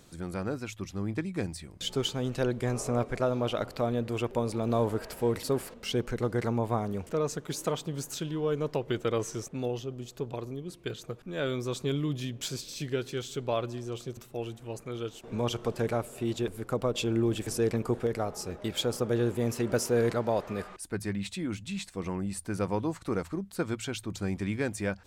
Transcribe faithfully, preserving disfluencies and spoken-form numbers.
związane ze sztuczną inteligencją. Sztuczna inteligencja naprawdę ma aktualnie dużo pomysłów dla nowych twórców przy programowaniu. Teraz jakoś strasznie wystrzeliło i na topie teraz jest. Może być to bardzo niebezpieczne. Nie wiem, zacznie ludzi prześcigać jeszcze bardziej, zacznie tworzyć własne rzeczy. Może potrafić wykopać ludzi z rynku pracy i przez to będzie więcej bezrobotnych. Specjaliści już dziś tworzą listy zawodów, które wkrótce wyprze sztuczna inteligencja.